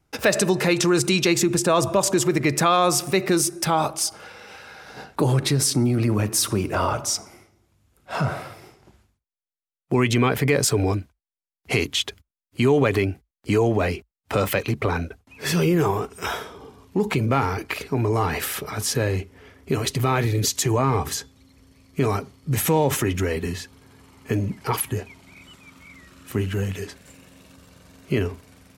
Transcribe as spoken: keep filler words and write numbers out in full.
Festival caterers, D J superstars, buskers with the guitars, vicars, tarts. Gorgeous newlywed sweethearts. Worried you might forget someone? Hitched. Your wedding, your way, perfectly planned. So, you know, looking back on my life, I'd say, you know, it's divided into two halves. You know, like before Fridge Raiders and after Fridge Raiders. You know.